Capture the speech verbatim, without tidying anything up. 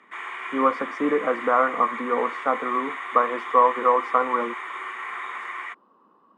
He was succeeded as Baron of Deols-Châteauroux by his twelve-year-old son Willy.